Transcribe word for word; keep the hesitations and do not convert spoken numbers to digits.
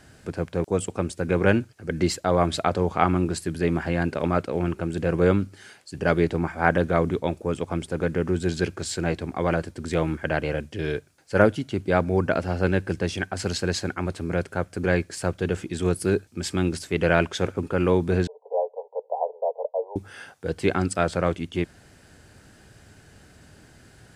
بتبتر قوسو كم استقبرن بديس أوام ساعته خامن قستب زي محيان تقمات أون كم زدربيهم زدرابيتو محفادة قاودي أون قوسو كم استقددو زرزر كسنايتهم أولات تقزيهم حدار يرد سراوتي إثيوبيا بود أساساً كلتاشين عصر سلسن عام تمرد كاب تجراي كسب تدفع إزوات مسمنجست فيدرال كسرهم كلو بهز بتري أنصار سراوتي إثيوبيا